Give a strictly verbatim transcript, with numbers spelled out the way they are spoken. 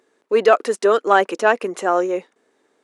We doctors don't like it, I can tell you.